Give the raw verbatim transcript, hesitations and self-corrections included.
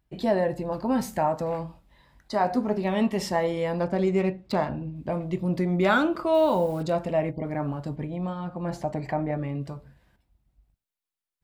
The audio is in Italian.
chiederti, ma com'è stato? Cioè, tu praticamente sei andata lì dire- cioè, da- di punto in bianco o già te l'hai riprogrammato prima? Com'è stato il cambiamento?